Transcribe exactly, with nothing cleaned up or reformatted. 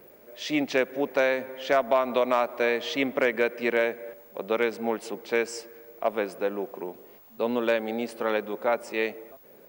și începute, și abandonate, și în pregătire. Vă doresc mult succes, aveți de lucru. Domnule ministru al Educației,